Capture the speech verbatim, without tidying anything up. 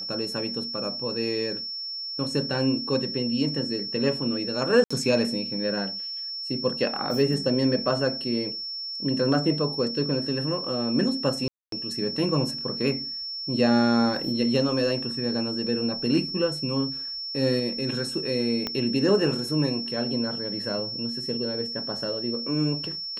tal vez hábitos para poder no ser tan codependientes del teléfono y de las redes sociales en general. Sí, porque a veces también me pasa que mientras más tiempo co- estoy con el teléfono, ah, menos paciencia inclusive tengo, no sé por qué. Ya, ya, ya no me da inclusive ganas de ver una película, sino eh, el, resu- eh, el video del resumen que alguien ha realizado. No sé si alguna vez te ha pasado. Digo, "Mm, qué,